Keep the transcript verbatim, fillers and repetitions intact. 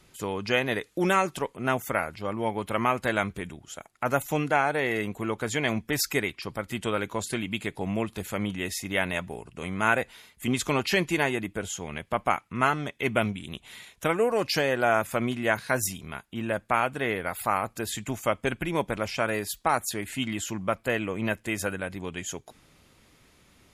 genere. Un altro naufragio ha luogo tra Malta e Lampedusa. Ad affondare in quell'occasione è un peschereccio partito dalle coste libiche con molte famiglie siriane a bordo. In mare finiscono centinaia di persone, papà, mamme e bambini. Tra loro c'è la famiglia Hasima. Il padre, Rafat, si tuffa per primo per lasciare spazio ai figli sul battello in attesa dell'arrivo dei soccorsi.